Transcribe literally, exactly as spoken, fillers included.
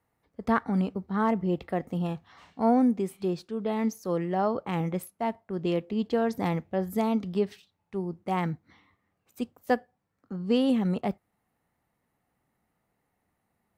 तथा उन्हें उपहार भेंट करते हैं। On this day students show love and respect to their teachers and present gift to them. शिक्षक वे हमें